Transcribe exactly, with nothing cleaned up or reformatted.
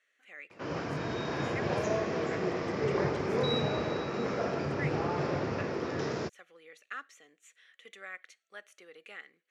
Very several years' absence to direct Let's Do It Again,